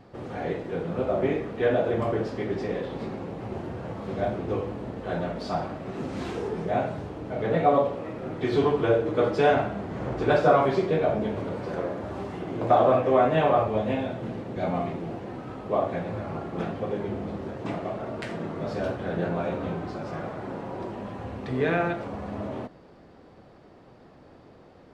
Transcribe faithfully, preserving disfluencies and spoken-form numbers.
baik, ya, tapi dia tidak terima B P J S dengan bentuk dana besar. Ya, akhirnya kalau disuruh bekerja, jelas secara fisik dia nggak mungkin bekerja. Entah orang tuanya, orang tuanya nggak mampu, keluarganya nggak mampu. Nah, seperti itu. Apakah masih ada yang lain yang bisa saya? Dia